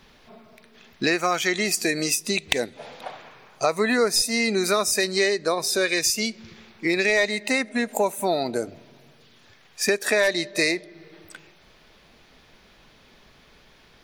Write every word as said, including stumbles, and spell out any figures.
L'évangéliste mystique a voulu aussi nous enseigner dans ce récit une réalité plus profonde. Cette réalité